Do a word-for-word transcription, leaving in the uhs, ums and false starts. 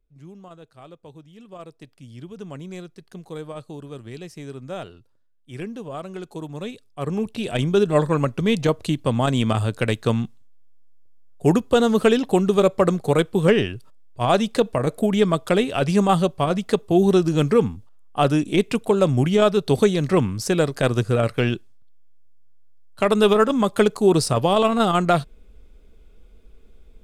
June மாத காலப்பகுதியில் வாரத்திற்கு இருபது மணி நேரத்திற்கும் குறைவாக ஒருவர் வேலை செய்திருந்தால் இரண்டு வாரங்களுக்கு ஒரு முறை அறுநூற்றி ஐம்பது டாலர்கள் மட்டுமே ஜாப் கீப்பர் மானியமாக கிடைக்கும். கொடுப்பனவுகளில் கொண்டுவரப்படும் குறைப்புகள் பாதிக்கப்படக்கூடிய மக்களை அதிகமாக பாதிக்கப் போகிறது என்றும் அது ஏற்றுக்கொள்ள முடியாத தொகை என்றும் சிலர் கருதுகிறார்கள். கடந்த வருடம் மக்களுக்கு ஒரு சவாலான ஆண்டாக